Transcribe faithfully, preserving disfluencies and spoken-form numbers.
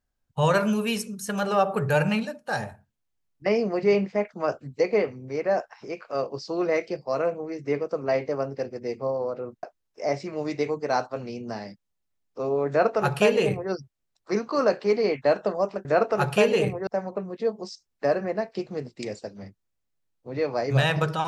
Horror movie से मतलब आपको डर नहीं लगता है? नहीं, मुझे इनफैक्ट देखे, मेरा एक अ, उसूल है कि हॉरर मूवीज देखो तो लाइटें बंद करके देखो, और ऐसी मूवी देखो कि रात भर नींद ना आए। तो डर तो लगता है, अकेले? लेकिन मुझे बिल्कुल अकेले डर तो बहुत लग, डर तो लगता है, अकेले? लेकिन मुझे होता है, मगर मुझे उस डर में ना किक मिलती है असल में, मुझे वाइब मैं आता है। बताऊं